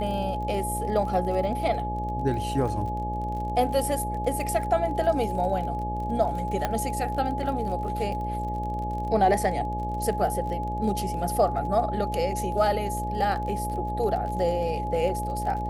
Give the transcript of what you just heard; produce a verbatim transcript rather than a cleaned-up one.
eh, es lonjas de berenjena. Delicioso. Entonces, ¿es exactamente lo mismo? Bueno, no, mentira, no es exactamente lo mismo porque una lasaña se puede hacer de muchísimas formas, ¿no? Lo que es igual es la estructura de, de esto, o sea,